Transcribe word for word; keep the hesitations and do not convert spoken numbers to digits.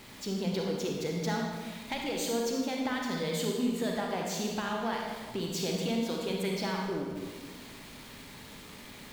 今天就会见真章。台铁说，今天搭乘人数预测大概七八万，比前天、昨天增加五